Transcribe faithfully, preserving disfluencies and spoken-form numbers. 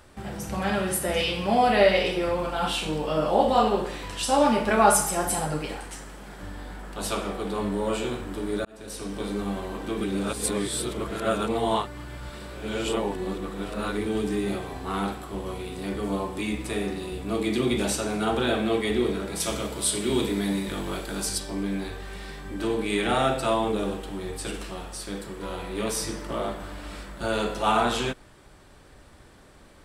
Spomenuli ste i more i ovu našu obalu. Što vam je prva asocijacija na Dugi rat? Pa svakako Dom Božji, Dugi rat. Ja sam upoznao Dugi rat zbog grada Noa, zbog dragi ljudi, Marko i njegova obitelj i mnogi drugi, da sad ne nabrajam mnoge ljude. Dakle, svakako su ljudi meni kada se spomene Dugi rat, a onda tu je crkva Svetoga Josipa, plaže.